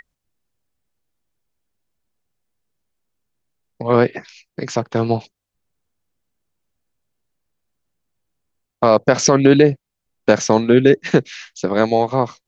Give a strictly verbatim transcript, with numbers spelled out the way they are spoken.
Ouais, exactement. Ah, personne ne l'est. Personne ne l'est. C'est vraiment rare.